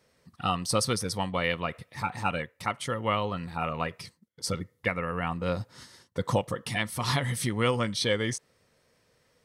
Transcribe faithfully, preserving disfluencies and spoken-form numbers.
Um, so I suppose there's one way of like how, how to capture it well and how to like sort of gather around the the corporate campfire, if you will, and share these.